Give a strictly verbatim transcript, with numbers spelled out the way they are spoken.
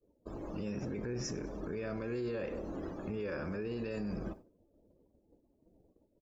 Yes, because we are Malay, right? We are Malay, then